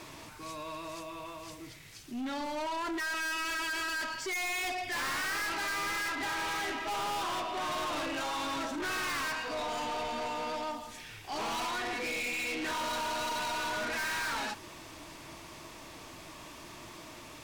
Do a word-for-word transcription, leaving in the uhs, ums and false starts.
Non accettava dal popolo smacco, ordinò